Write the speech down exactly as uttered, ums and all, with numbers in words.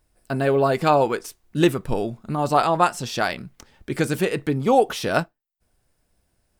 And they were like, oh, it's Liverpool. And I was like, oh, that's a shame. Because if it had been Yorkshire,